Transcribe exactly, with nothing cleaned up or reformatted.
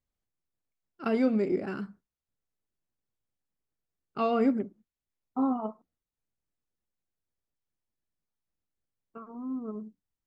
啊，用美元啊？哦，用美哦哦